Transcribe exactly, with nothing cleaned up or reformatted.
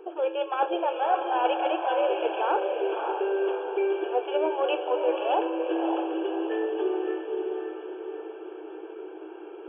சொல்லிட்டு மாதிரி நம்ம அடிக்கடி கழுவி விட்டுக்கலாம். திரும்ப மூடி போட்டுட்டு